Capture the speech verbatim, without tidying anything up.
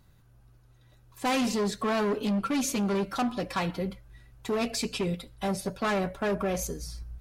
Phases grow increasingly complicated to execute as the player progresses.